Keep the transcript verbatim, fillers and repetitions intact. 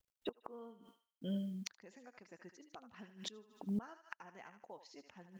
쪼끔 음 그 생각해 보세요. 그 찐빵 반죽만 안에 안 거 없이 반